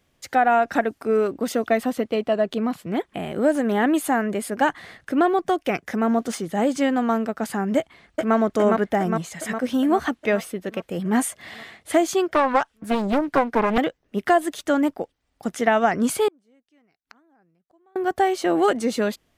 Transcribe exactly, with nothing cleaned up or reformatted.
から軽くご紹介させていただきますね。えー、魚住亜美さんですが、熊本県熊本市在住の漫画家さんで、熊本を舞台にした作品を発表し続けています。最新刊は全よんかんからなる三日月と猫。こちらはにせんじゅうきゅうねんアンアン猫漫画大賞を受賞し、